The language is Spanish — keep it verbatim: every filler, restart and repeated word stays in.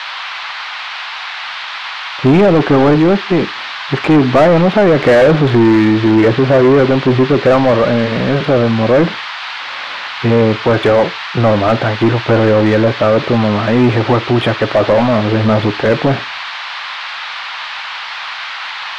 Sí, a lo que voy yo es que, es que, vaya, yo no sabía que era eso, si, si hubiese sabido desde un principio que era hemorro eh, eso de hemorroides, eh, pues yo, normal, tranquilo, pero yo vi el estado de tu mamá y dije, pues pucha, ¿qué pasó, man? Entonces me asusté, pues.